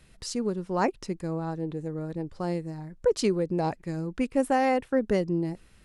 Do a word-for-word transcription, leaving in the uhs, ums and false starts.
She would have liked to go out into the road and play there, but she would not go because I had forbidden it.